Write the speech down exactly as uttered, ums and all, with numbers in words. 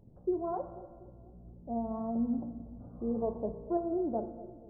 she was, and be able to frame the